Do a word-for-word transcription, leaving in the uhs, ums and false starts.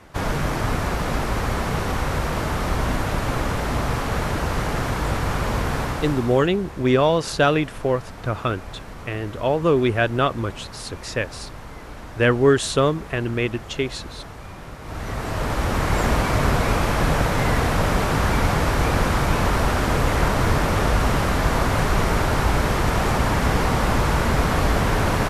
In the morning, we all sallied forth to hunt, and although we had not much success, there were some animated chases.